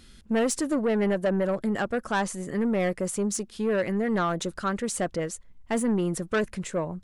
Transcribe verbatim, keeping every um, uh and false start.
Most of the women of the middle and upper classes in America seem secure in their knowledge of contraceptives as a means of birth control.